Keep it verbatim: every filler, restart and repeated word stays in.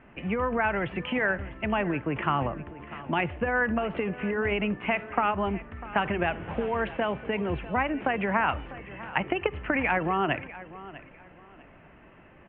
Your router is secure in my weekly column. My third most infuriating tech problem, talking about poor cell signals right inside your house. I think it's pretty ironic.